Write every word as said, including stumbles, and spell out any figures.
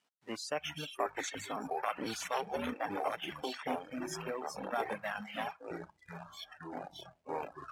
This section focuses on problem-solving and logical thinking skills rather than math.